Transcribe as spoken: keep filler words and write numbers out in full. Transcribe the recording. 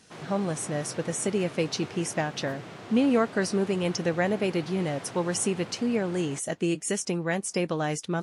homelessness with a City of H E Peace voucher. New Yorkers moving into the renovated units will receive a two-year lease at the existing rent-stabilized monthly